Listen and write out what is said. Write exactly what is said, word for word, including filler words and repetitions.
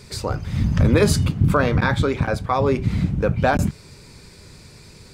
Excellent. And this frame actually has probably the best